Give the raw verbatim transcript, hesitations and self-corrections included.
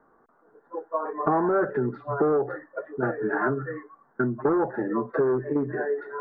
Our merchants bought that man and brought him to Egypt.